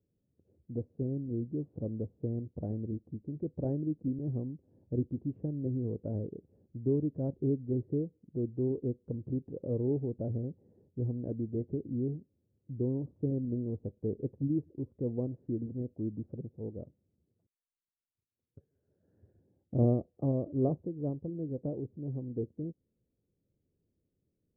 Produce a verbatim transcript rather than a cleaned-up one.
The same veg from the same primary की, क्योंकि primary की में हम रिपीटिशन नहीं होता है, दो रिकॉर्ड एक जैसे दो दो एक कंप्लीट रो होता है जो हमने अभी देखे, ये दोनों सेम नहीं हो सकते, एटलीस्ट उसके वन फील्ड में कोई डिफरेंस होगा। लास्ट एग्जांपल में जता उसमें हम देखते हैं